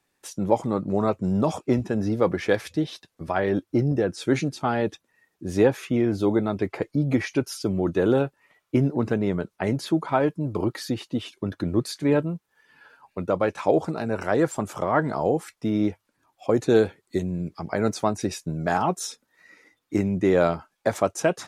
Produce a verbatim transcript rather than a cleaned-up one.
letzten Wochen und Monaten noch intensiver beschäftigt, weil in der Zwischenzeit sehr viel sogenannte K I-gestützte Modelle in Unternehmen Einzug halten, berücksichtigt und genutzt werden. Und dabei tauchen eine Reihe von Fragen auf, die heute in, am einundzwanzigsten März in der F A Z